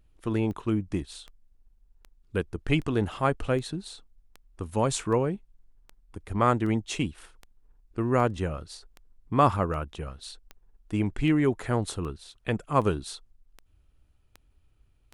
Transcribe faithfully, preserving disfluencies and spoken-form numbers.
fully include this: let the people in high places, the Viceroy, the Commander-in-Chief, the Rajas, Maharajas, the Imperial Councillors, and others